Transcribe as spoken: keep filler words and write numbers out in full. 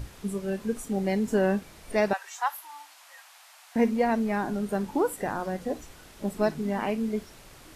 unsere Glücksmomente selber geschaffen. Weil wir haben ja an unserem Kurs gearbeitet. Das wollten wir eigentlich